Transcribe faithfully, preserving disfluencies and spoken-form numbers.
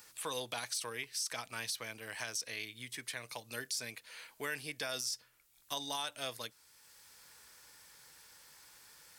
For a little backstory, Scott Nyswander has a YouTube channel called NerdSync, wherein he does a lot of like